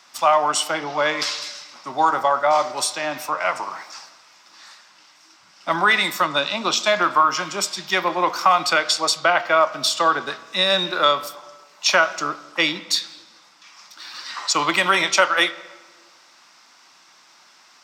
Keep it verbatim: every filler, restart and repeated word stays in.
Flowers fade away. The word of our God will stand forever. I'm reading from the English Standard Version. Just to give a little context, let's back up and start at the end of chapter eight. So we'll begin reading at chapter eight.